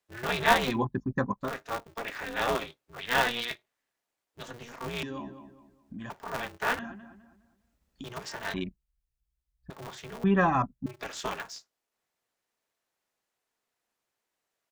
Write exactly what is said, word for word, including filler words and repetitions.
no hay nadie, vos te fuiste a acostar, estaba tu pareja al lado y no hay nadie, no sentís ruido, mirás por la ventana y no ves a nadie. O sea, como si no hubiera personas.